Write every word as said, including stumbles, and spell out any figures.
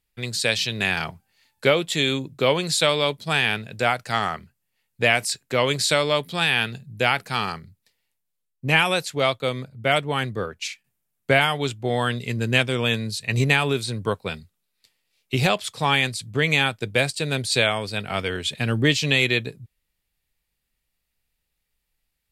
session now. Go to going solo plan dot com. That's going solo plan dot com. Now let's welcome Boudewijn Burch. Bow was born in the Netherlands, and he now lives in Brooklyn. He helps clients bring out the best in themselves and others, and originated